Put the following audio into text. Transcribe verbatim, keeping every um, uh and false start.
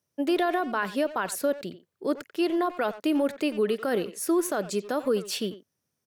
ମନ୍ଦିରର ବାହ୍ୟ ପାର୍ଶ୍ୱଟି ଉତ୍କୀର୍ଣ୍ଣ ପ୍ରତିମୂର୍ତ୍ତିଗୁଡ଼ିକରେ ସୁସଜ୍ଜିତ ହୋଇଛି।